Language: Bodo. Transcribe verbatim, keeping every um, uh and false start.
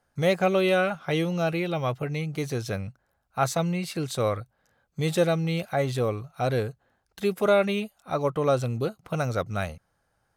मेघालयआ हायुंआरि लामाफोरनि गेजेरजों आसामनि सिलचर, मिजोरामनि आइजल आरो त्रिपुरानि अगरतलाजोंबो फोनांजाबनाय।